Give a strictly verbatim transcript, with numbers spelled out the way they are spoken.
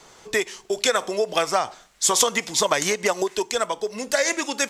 te oké na Congo Brazza soixante-dix pour cent ba yebi yango te oké na bako muta yebi kote